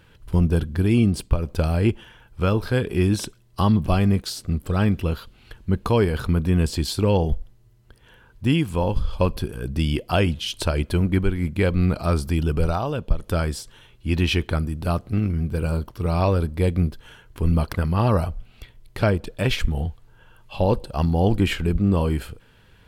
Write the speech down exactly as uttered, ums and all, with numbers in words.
von der Greens-Partei, welche ist am wenigsten freundlich mit Koyach Medinas Yisrael. Die Woche hat die Aish-Zeitung übergegeben, als die liberale Parteis jüdische Kandidaten in der elektoralen Gegend von McNamara, Kate Eshmo, hat einmal geschrieben auf